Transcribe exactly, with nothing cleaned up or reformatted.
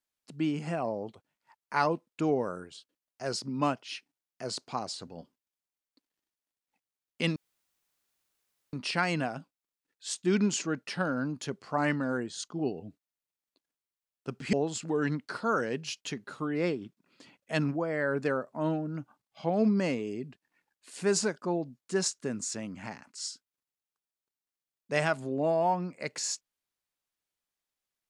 to be held outdoors as much as possible. In China, students returned to primary school. The pupils were encouraged to create and wear their own homemade physical distancing hats. They have long extended